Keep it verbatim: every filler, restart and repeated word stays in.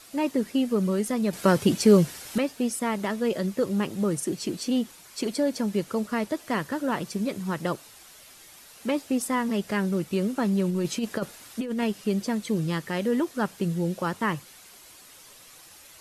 Ngay từ khi vừa mới gia nhập vào thị trường, Betvisa đã gây ấn tượng mạnh bởi sự chịu chi, chịu chơi trong việc công khai tất cả các loại chứng nhận hoạt động. Betvisa ngày càng nổi tiếng và nhiều người truy cập, điều này khiến trang chủ nhà cái đôi lúc gặp tình huống quá tải.